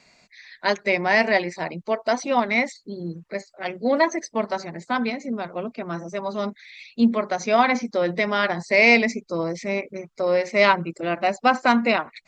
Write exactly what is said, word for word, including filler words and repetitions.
al tema de realizar importaciones y pues algunas exportaciones también. Sin embargo, lo que más hacemos son importaciones y todo el tema de aranceles y todo ese, eh, todo ese ámbito. La verdad es bastante amplio.